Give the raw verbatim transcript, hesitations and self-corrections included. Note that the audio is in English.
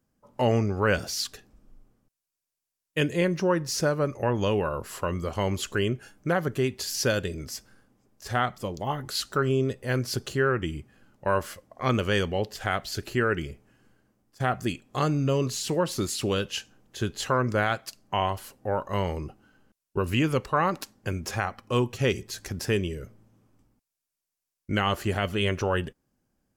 own risk. In Android seven or lower, from the home screen, navigate to Settings. Tap the lock screen and Security, or if unavailable, tap Security. Tap the Unknown Sources switch to turn that off or on. Review the prompt and tap OK to continue. Now if you have Android